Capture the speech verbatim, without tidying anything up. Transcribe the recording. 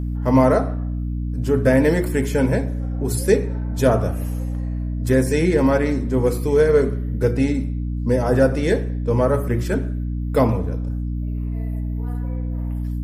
हमारा जो dynamic friction है उससे ज्यादा है। जैसे ही हमारी जो वस्तु है वह गति में आ जाती है तो हमारा फ्रिक्शन कम हो जाता है।